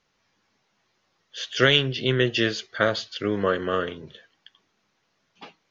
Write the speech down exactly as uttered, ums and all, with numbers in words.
Strange images passed through my mind.